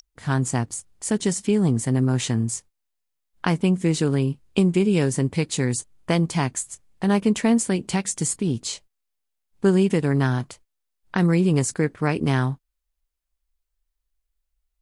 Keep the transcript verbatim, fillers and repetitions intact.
concepts, such as feelings and emotions. I think visually, in videos and pictures, then texts, and I can translate text to speech. Believe it or not. I'm reading a script right now.